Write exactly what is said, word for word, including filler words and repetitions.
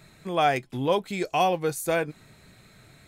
like Loki all of a sudden